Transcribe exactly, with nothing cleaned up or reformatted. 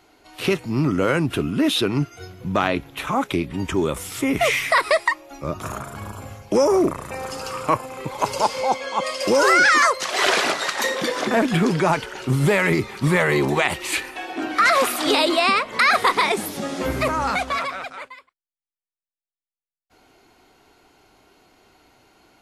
Kitten learned to listen by talking to a fish. uh, whoa! Whoa! And who got very, very wet? Us, yeah, yeah, us!